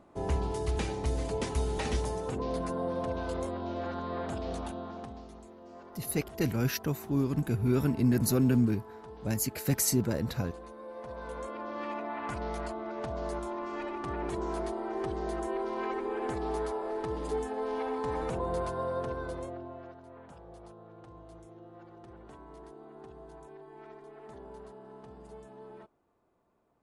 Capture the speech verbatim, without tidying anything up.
Defekte Leuchtstoffröhren gehören in den Sondermüll, weil sie Quecksilber enthalten.